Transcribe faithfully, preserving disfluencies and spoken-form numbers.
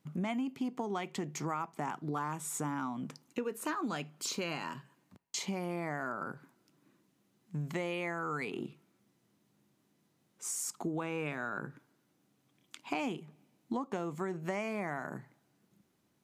Many people like to drop that last sound. It would sound like chair. Chair. Very. Square. Hey, look over there.